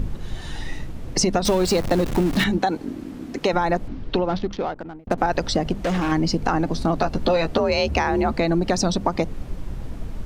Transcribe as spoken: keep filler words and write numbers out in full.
sitä soisi, että nyt kun tämän kevään ja tulevan syksyn aikana niitä päätöksiäkin tehdään, niin sitten aina kun sanotaan, että toi ja toi ei käy, niin okei, no mikä se on se paketti?